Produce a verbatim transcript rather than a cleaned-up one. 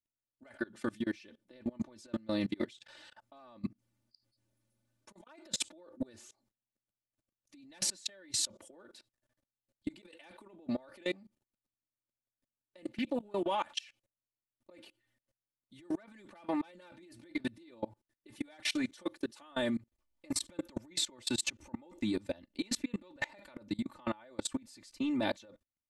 record for viewership. They had one point seven million viewers. Um, provide the sport with the necessary support. You give it equitable marketing, and people will watch. Like, your revenue problem might not be as big of a deal if you actually took the time and spent the resources to promote the event. E S P N billed the heck out of the UConn Iowa Sweet sixteen matchup